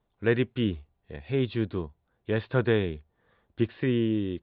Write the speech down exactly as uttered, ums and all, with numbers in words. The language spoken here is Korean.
Let It Be, Hey Jude, Yesterday, 빅쓰리